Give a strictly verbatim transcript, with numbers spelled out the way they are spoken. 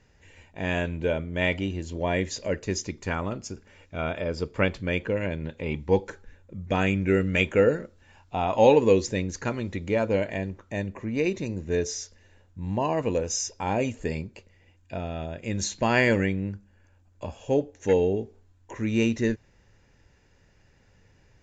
and uh, Maggie, his wife's artistic talents uh, as a printmaker and a book binder maker, uh, all of those things coming together and and creating this marvelous, I think, uh, inspiring, a hopeful, creative